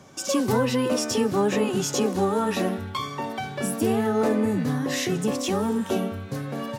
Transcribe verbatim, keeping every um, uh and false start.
Из чего же, из чего же, из чего же сделаны наши девчонки?